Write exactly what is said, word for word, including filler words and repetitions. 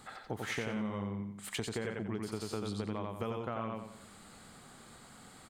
Ovšem v České republice se zvedla velká